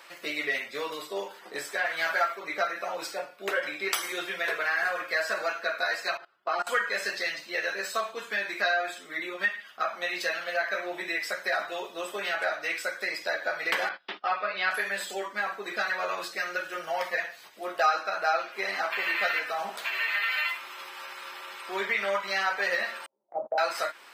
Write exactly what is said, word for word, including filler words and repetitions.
Piggy bank जो दोस्तों इसका यहाँ पे आपको दिखा देता हूँ, इसका पूरा डिटेल वीडियोस भी मैंने बनाया है और कैसे वर्क करता है, इसका पासवर्ड कैसे चेंज किया जाता है, सब कुछ मैंने दिखाया इस वीडियो में। आप मेरी चैनल में जाकर वो भी देख सकते हैं। आप दो, दोस्तों यहाँ पे आप देख सकते हैं इस टाइप का मिलेगा। आप यहाँ पे मैं शॉर्ट में आपको दिखाने वाला हूँ, इसके अंदर जो नोट है वो डालता डाल के आपको दिखा देता हूँ। कोई भी नोट यहाँ पे है आप डाल सकते